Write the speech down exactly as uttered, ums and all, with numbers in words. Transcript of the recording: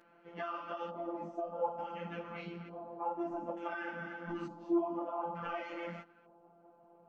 This is the plan. Who's